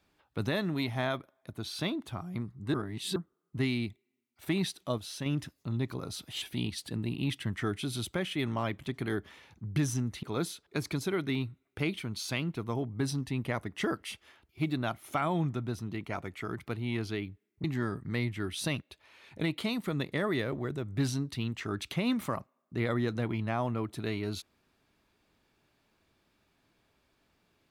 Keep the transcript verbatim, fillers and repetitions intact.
But then we have, at the same time, the Feast of Saint Nicholas feast in the Eastern churches, especially in my particular Byzantine Nicholas, is considered the patron saint of the whole Byzantine Catholic Church. He did not found the Byzantine Catholic Church, but he is a major, major saint. And he came from the area where the Byzantine Church came from, the area that we now know today as